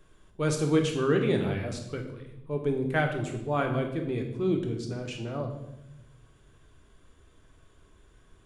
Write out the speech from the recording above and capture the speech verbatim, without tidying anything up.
West of which meridian? I asked quickly, hoping the captain's reply might give me a clue to its nationality.